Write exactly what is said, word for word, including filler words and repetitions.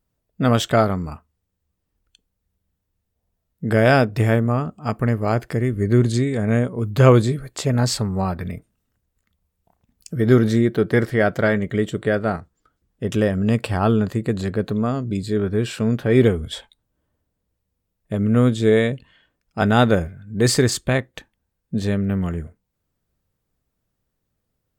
नमस्कार अम्मा। गया अध्याय में आपणे बात करी विदुरजी अने उद्धवजी वच्चेना संवादनी। विदुरजी तो तीर्थयात्राए निकली चूक्या था, एटले एमने ख्याल नथी के जगत में बीजे बधे शुं थई रह्युं छे। एमनो जे अनादर डिसरिस्पेक्ट जे एमने मळ्युं,